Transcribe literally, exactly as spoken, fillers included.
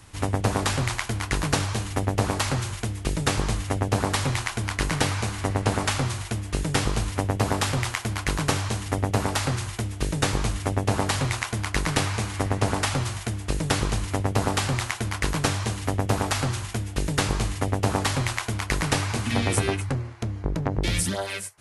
Music, it's life.